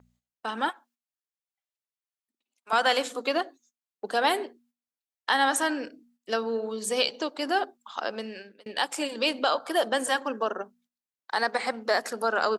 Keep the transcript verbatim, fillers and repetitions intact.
فاهمة؟ باقعد ألِفّه كده، وكمان أنا مثلًا لو زهقت وكده خ من من أكل البيت بقى وكده، بانزل آكل برّه، أنا باحب أكل برّه أوي